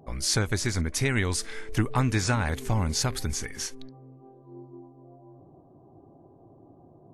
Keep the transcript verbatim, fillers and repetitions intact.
on surfaces and materials through undesired foreign substances.